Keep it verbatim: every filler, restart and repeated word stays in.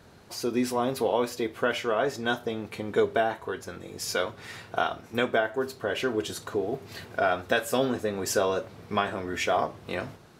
So these lines will always stay pressurized. Nothing can go backwards in these. So um, no backwards pressure, which is cool. Um, that's the only thing we sell at my homebrew shop, you know.